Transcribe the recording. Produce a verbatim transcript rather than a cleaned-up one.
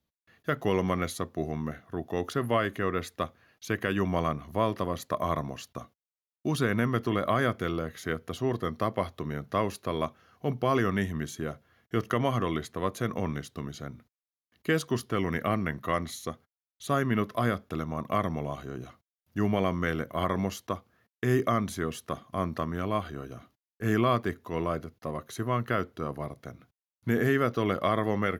Ja kolmannessa puhumme rukouksen vaikeudesta sekä Jumalan valtavasta armosta. Usein emme tule ajatelleeksi, että suurten tapahtumien taustalla on paljon ihmisiä, jotka mahdollistavat sen onnistumisen. Keskusteluni Annen kanssa sai minut ajattelemaan armolahjoja. Jumalan meille armosta, ei ansiosta antamia lahjoja. Ei laatikkoon laitettavaksi, vaan käyttöä varten. Ne eivät ole arvomerkki